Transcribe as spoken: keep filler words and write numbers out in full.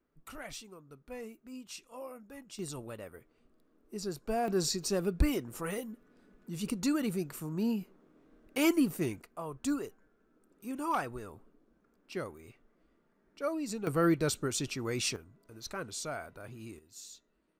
crashing on the ba beach or on benches or whatever. It's as bad as it's ever been, friend. If you can do anything for me, anything, I'll do it. You know I will. Joey. Joey's in a very desperate situation, and it's kind of sad that he is.